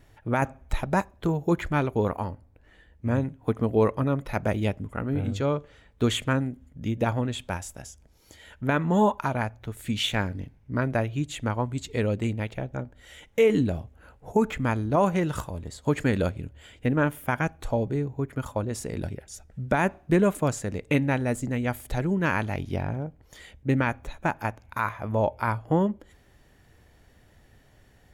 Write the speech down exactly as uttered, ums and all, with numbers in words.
و تبعت حکم القرآن، من حکم قرآنم تبعیت میکنم. ببین اینجا دشمن دهانش بست است. و ما اردت فی شأن، من در هیچ مقام هیچ اراده‌ای نکردم الا حکم الله الخالص، حکم الهی رو، یعنی من فقط تابع حکم خالص الهی هستم. بعد بلا فاصله ان الذین یفترون علی بما تبعت اهواءهم